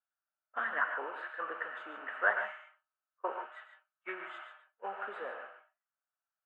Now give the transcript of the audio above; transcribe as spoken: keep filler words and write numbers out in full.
Pineapples can be consumed fresh, cooked, juiced, or preserved.